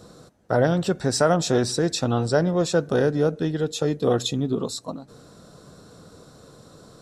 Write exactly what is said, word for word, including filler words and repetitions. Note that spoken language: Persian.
برای آنکه پسرم شایسته چنان زنی باشد باید یاد بگیرد چای دارچینی درست کند.